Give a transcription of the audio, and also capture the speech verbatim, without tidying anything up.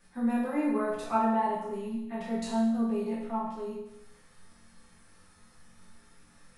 Her memory worked automatically, and her tongue obeyed it promptly.